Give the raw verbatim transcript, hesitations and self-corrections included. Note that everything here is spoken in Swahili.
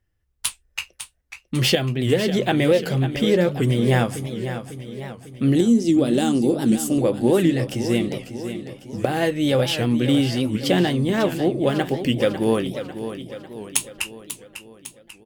Mshambuliaji ameweka mpira kwenye nyavu. Mlinzi wa lango amefungwa goli la kizembe. Baadhi ya washambulizi huchana nyavu wanapopiga goli.